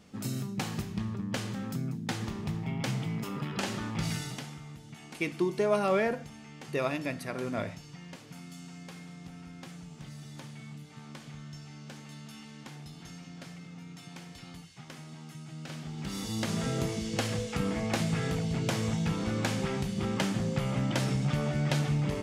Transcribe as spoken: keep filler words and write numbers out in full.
Que tú te vas a ver, te vas a enganchar de una vez.